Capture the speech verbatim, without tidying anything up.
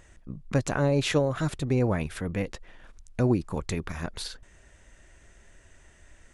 but I shall have to be away for a bit. A week or two, perhaps.